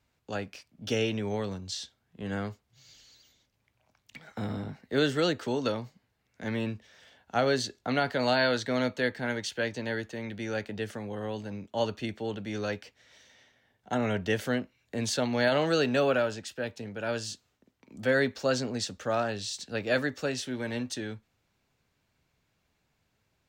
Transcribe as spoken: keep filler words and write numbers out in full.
like, gay New Orleans, you know? Uh, it was really cool, though. I mean, I was, I'm not going to lie, I was going up there kind of expecting everything to be, like, a different world and all the people to be, like, I don't know, different in some way. I don't really know what I was expecting, but I was very pleasantly surprised. Like, every place we went into,